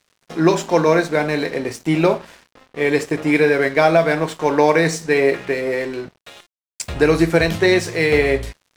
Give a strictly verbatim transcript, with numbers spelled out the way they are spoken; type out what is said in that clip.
los colores, vean el, el estilo, el, este tigre de Bengala, vean los colores de, de, el, de los diferentes eh,